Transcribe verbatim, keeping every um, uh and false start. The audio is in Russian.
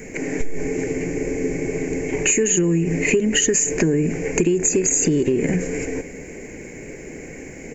чужой фильм шестой, третья серия.